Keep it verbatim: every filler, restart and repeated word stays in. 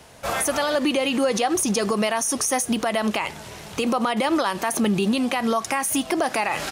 Setelah lebih dari dua jam, si jago merah sukses dipadamkan. Tim pemadam lantas mendinginkan lokasi kebakaran.